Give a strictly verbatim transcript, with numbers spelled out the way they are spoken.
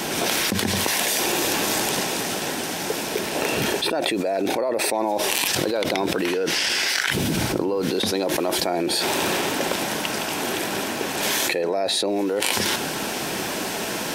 It's not too bad. Without a funnel, I got it down pretty good. I'll load this thing up enough times. Okay, last cylinder.